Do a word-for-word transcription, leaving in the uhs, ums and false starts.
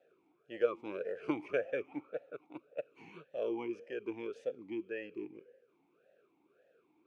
You go from there. Okay. Always good to have something good to eat, isn't it?